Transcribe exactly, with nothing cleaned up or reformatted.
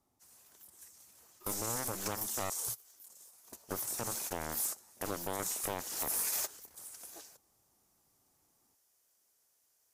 A man in young top with tennis balls and a large backpack.